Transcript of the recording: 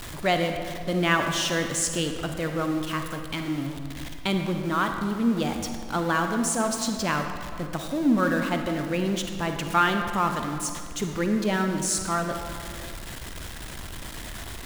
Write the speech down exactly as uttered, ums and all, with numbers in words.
dreaded the now assured escape of their Roman Catholic enemy, and would not even yet allow themselves to doubt that the whole murder had been arranged by divine providence to bring down the Scarlet